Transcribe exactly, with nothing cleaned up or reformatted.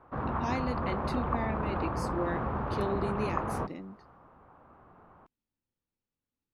The pilot and two paramedics were killed in the accident.